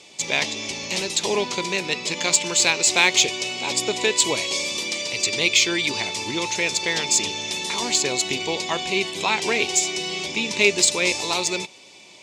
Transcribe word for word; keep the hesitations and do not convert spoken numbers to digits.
and a total commitment to customer satisfaction. That's the Fitz way. And to make sure you have real transparency, our salespeople are paid flat rates. Being paid this way allows them